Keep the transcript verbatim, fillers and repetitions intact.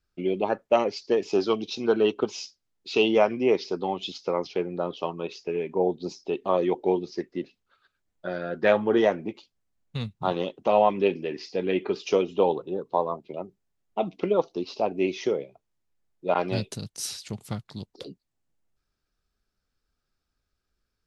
söylüyordu. Hatta işte sezon içinde Lakers şey yendi ya işte Doncic transferinden sonra işte Golden State, aa yok Golden State değil. Ee, Denver'ı yendik. Hı. Hani tamam dediler işte Lakers çözdü olayı falan filan. Abi playoff'ta işler değişiyor ya. Yani Evet evet çok farklı oldu.